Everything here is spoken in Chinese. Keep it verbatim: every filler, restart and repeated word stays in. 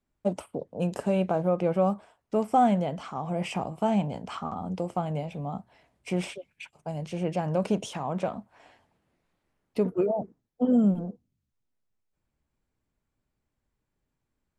菜谱，你可以把说，比如说多放一点糖或者少放一点糖，多放一点什么芝士，少放一点芝士，这样你都可以调整，就不用。嗯，